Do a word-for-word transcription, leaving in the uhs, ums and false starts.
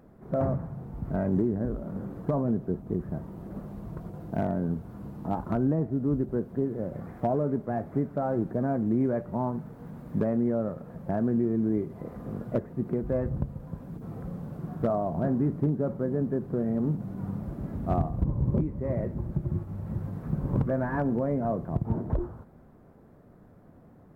So, and these have so many prescriptions. And uh, unless you do the prescri- uh, follow the prashrita, you cannot live at home, then your family will be extricated. So when these things are presented to him, uh, he said, then I am going out of it.